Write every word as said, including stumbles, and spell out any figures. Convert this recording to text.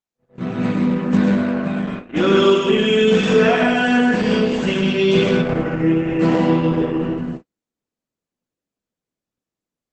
You'll do as you see.